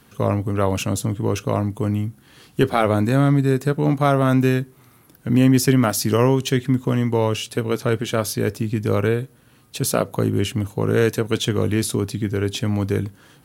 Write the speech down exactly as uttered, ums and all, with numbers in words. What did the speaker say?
کار میکنیم، روانشناسمون که باهاش کار میکنیم یه پرونده من میده، طبق اون پرونده میایم یه سری مسیرها رو چک میکنیم باش، طبق تایپ شخصیتی که داره، چه سبکایی بهش میخوره، طبق چگالی صوتی که داره، چه مدل